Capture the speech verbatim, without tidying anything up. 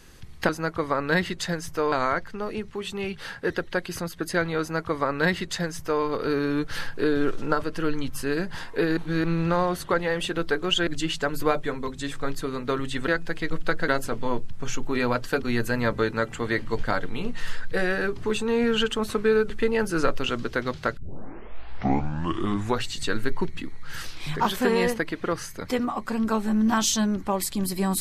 oznakowane i często tak, no i później te ptaki są specjalnie oznakowane i często y, y, nawet rolnicy y, no skłaniają się do tego, że gdzieś tam złapią, bo gdzieś w końcu do ludzi jak takiego ptaka wraca, bo poszukuje łatwego jedzenia, bo jednak człowiek go karmi. Y, później życzą sobie pieniędzy za to, żeby tego ptaka właściciel wykupił. Także to nie jest takie proste. W tym okręgowym naszym Polskim Związku